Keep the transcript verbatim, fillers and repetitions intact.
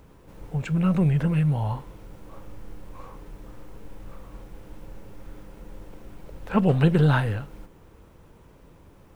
ผมจะมานั่งตรงนี้ทำไมหมอถ้าผมไม่เป็นไรอะ